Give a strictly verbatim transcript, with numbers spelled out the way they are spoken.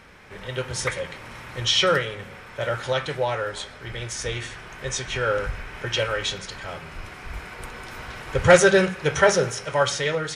Indo-Pacific, ensuring that our collective waters remain safe and secure for generations to come. The, president, the presence of our sailors